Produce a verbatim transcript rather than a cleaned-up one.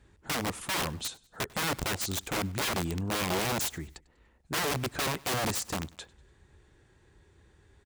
her reforms, her impulses toward beauty in Royal Ann Street, they had become indistinct.